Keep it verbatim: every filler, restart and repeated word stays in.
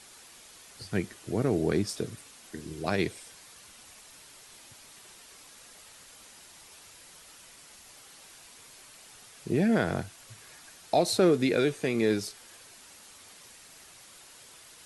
It's like, what a waste of your life. Yeah. Also, the other thing is